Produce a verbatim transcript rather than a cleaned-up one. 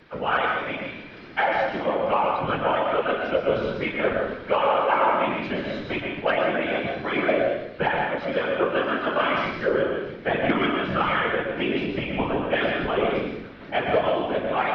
Quietly, as you are about to anoint the lips of the speaker, God allow me to speak plainly and freely that which you have delivered to my spirit, that you would desire that these people in this place and those that might